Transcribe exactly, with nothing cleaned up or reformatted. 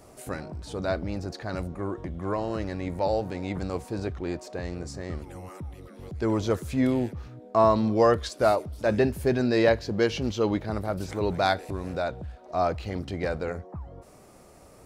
different. So that means it's kind of gr growing and evolving, even though physically it's staying the same. There was a few um, works that, that didn't fit in the exhibition, so we kind of have this little back room that uh, came together.